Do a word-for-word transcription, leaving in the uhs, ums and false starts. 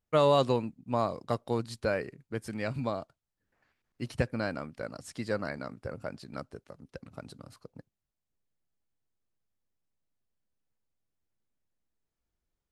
フラワードン、まあ学校自体別にあんま行きたくないなみたいな、好きじゃないなみたいな感じになってたみたいな感じなんですかね。